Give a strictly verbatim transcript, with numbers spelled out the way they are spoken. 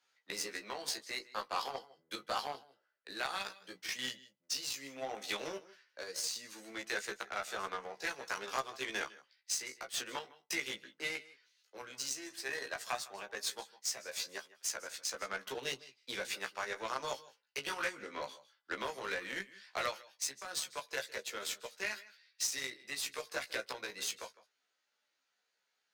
Les événements, c'était un par an, deux par an. Là, depuis dix-huit mois environ, euh, si vous vous mettez à, fait, à faire un inventaire, on terminera à vingt et une heures. C'est absolument terrible. Et on le disait, vous savez, la phrase qu'on répète souvent, ça va finir, ça va, ça va mal tourner, il va finir par y avoir un mort. Eh bien, on l'a eu, le mort. Le mort, on l'a eu. Alors, c'est pas un supporter qui a tué un supporter, c'est des supporters qui attendaient des supporters.